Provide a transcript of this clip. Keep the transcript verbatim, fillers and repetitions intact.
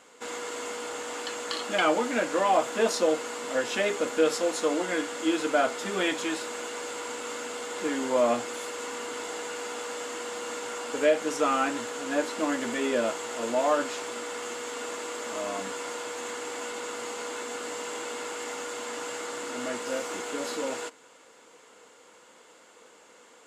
Now we're going to draw a thistle, or shape a thistle, so we're going to use about two inches to uh, for that design, and that's going to be a, a large um, I'll make that the thistle.